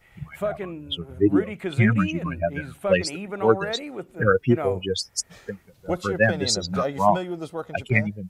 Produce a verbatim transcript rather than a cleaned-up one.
fucking sort of Rudy Kazootie, and he's fucking even already with the, there are people you know, just think that what's your opinion of, are you familiar with this work in Japan? Even,